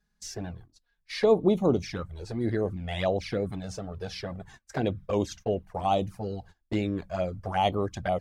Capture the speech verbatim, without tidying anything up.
synonyms. Chau- we've heard of chauvinism. You hear of male chauvinism or this chauvinism. It's kind of boastful, prideful, being a braggart about